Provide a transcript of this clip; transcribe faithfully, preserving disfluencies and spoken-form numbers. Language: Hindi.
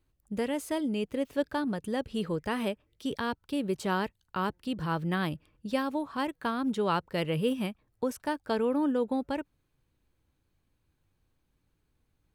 दरअसल नेतृत्व का मतलब ही होता है कि आपके विचार, आपकी भावनाएं या वो हर काम जो आप कर रहे हैं उसका करोड़ों लोगों पर